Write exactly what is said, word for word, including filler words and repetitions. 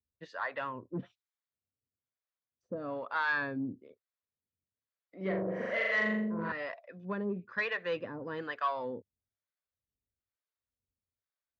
Just I don't. So, um yeah, and then, uh, when I create a vague outline, like, I'll